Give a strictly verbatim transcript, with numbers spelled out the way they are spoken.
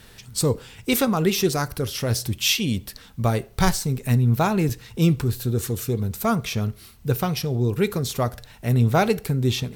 So if a malicious actor tries to cheat by passing an invalid input to the fulfillment function, the function will reconstruct an invalid condition